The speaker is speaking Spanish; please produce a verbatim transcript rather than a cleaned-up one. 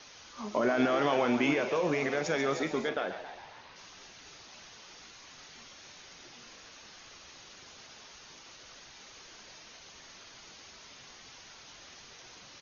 Hola Norma, buen día, todo bien, gracias a Dios. ¿Y tú qué tal?